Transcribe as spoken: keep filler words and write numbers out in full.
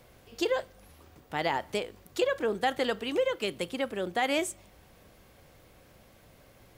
Quiero... Pará, te, quiero preguntarte, lo primero que te quiero preguntar es...